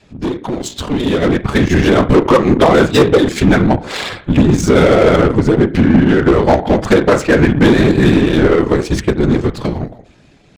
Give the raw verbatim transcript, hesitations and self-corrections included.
déconstruire les préjugés, un peu comme dans La Vie est belle finalement. Lise, euh, vous avez pu le rencontrer, Pascal Elbé, et euh, voici ce qu'a donné votre rencontre.